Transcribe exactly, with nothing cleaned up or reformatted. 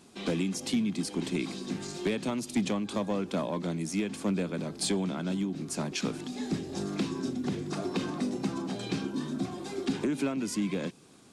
Berlins Teenie-Diskothek. Wer tanzt wie John Travolta, organisiert von der Redaktion einer Jugendzeitschrift. Elf Landessieger